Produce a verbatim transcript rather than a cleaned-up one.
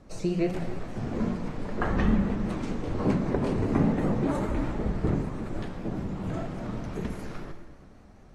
Seated.